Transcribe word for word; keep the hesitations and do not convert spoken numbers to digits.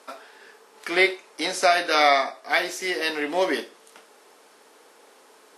Click inside the I C and remove it.